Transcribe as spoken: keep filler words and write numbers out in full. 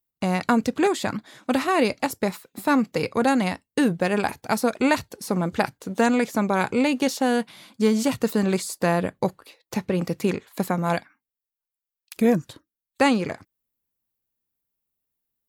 eh, anti-pollution. Och det här är S P F femtio och den är uberlätt. Alltså lätt som en plätt. Den liksom bara lägger sig, ger jättefin lyster och täpper inte till för fem öre. Grymt. Den gillar jag.